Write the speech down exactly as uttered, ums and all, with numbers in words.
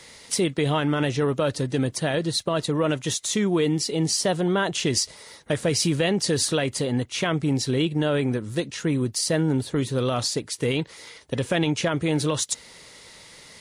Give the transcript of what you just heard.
Seed behind manager Roberto Di Matteo despite a run of just two wins in seven matches. They face Juventus later in the Champions League, knowing that victory would send them through to the last sixteen. The defending champions lost